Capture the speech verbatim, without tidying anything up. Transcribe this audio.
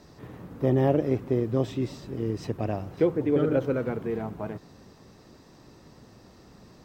tener este, dosis eh, separadas. ¿Qué objetivo le trazó la cartera, parece?